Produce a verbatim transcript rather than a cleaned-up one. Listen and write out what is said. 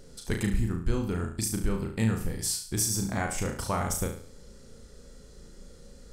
The computer builder is the builder interface. This is an abstract class that